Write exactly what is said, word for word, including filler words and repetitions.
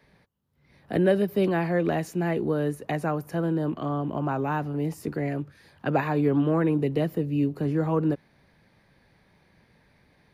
Another thing I heard last night was, as I was telling them um, on my live on Instagram about how you're mourning the death of you because you're holding the